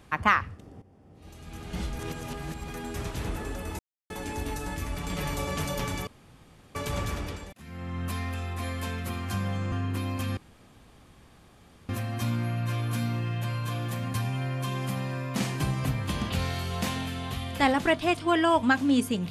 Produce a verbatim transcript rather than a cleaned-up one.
ค่ะแต่ละประเทศทั่วโลกมักมีสิ่ง